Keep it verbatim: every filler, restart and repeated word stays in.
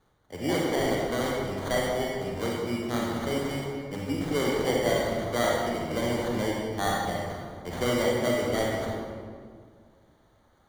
If you have been learning in Texas and with these conversations, then be sure to check out and subscribe to the Blame Information Podcast. Until next time,